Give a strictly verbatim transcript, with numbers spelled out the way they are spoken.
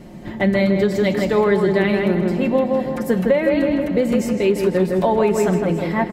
And then just next door is a dining room table. It's a very busy space where there's always something happening.